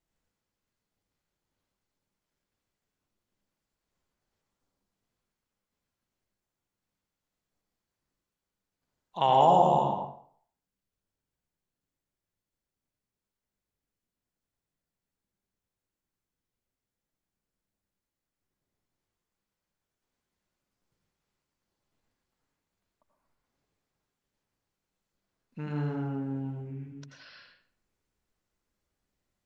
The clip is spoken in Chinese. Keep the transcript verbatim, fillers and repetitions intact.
哦，嗯，